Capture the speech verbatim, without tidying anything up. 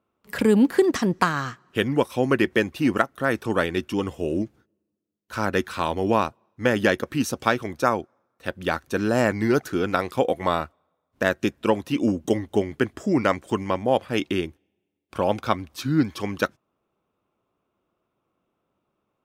ครึ้มขึ้นทันตาเห็นว่าเขาไม่ได้เป็นที่รักใคร่เท่าไหร่ในจวนโหวข้าได้ข่าวมาว่าแม่ใหญ่กับพี่สะใภ้ของเจ้าแทบอยากจะแล่เนื้อเถือหนังเขาออกมาแต่ติดตรงที่อู่กงกงเป็นผู้นำคนมามอบให้เองพร้อมคำชื่นชมจาก